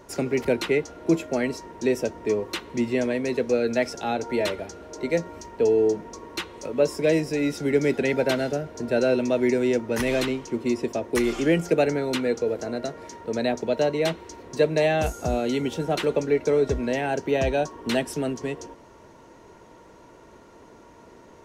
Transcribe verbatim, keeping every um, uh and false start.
Complete करके कुछ points ले सकते हो बी जी एम आई में जब नेक्स्ट आर पी आएगा, ठीक है। तो बस गाइस इस वीडियो में इतना ही बताना था, ज़्यादा लंबा वीडियो ये बनेगा नहीं क्योंकि सिर्फ आपको ये इवेंट्स के बारे में मेरे को बताना था, तो मैंने आपको बता दिया। जब नया ये मिशन आप लोग कंप्लीट करो, जब नया आर पी आएगा नेक्स्ट मंथ में,